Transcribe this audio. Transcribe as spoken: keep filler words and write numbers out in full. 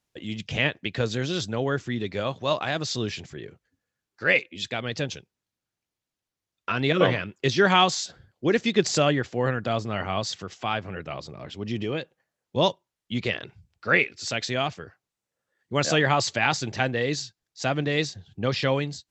You can't because there's just nowhere for you to go. Well, I have a solution for you. Great. You just got my attention. On the other oh. hand, is your house, what if you could sell your four hundred thousand dollars house for five hundred thousand dollars? Would you do it? Well, you can. Great. It's a sexy offer. You want to yeah. sell your house fast in ten days, seven days, no showings?